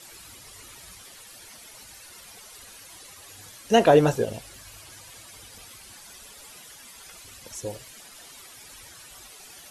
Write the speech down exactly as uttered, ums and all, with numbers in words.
なんかありますよね。そう。